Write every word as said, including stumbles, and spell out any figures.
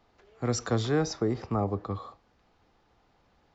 расскажи о своих навыках